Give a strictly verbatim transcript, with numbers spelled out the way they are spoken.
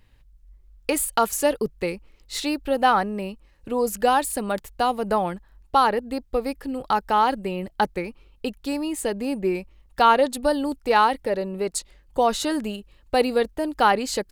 ਇਸ ਅਵਸਰ ਉੱਤੇ ਸ਼੍ਰੀ ਪ੍ਰਧਾਨ ਨੇ ਰੋਜ਼ਗਾਰ ਸਮਰੱਥਾ ਵਧਾਉਣ, ਭਾਰਤ ਦੇ ਭਵਿੱਖ ਨੂੰ ਆਕਾਰ ਦੇਣ ਅਤੇ ਇੱਕੀਵੀਂ ਸਦੀ ਦੇ ਕਾਰਜਬਲ ਨੂੰ ਤਿਆਰ ਕਰਨ ਵਿੱਚ ਕੌਸ਼ਲ ਦੀ ਪਰਿਵਰਤਨਕਾਰੀ ਸ਼ਕਤੀ